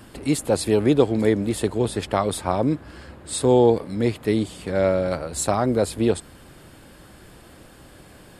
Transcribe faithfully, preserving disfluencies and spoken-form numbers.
ist, dass wir wiederum eben diese großen Staus haben, so möchte ich äh, sagen, dass wir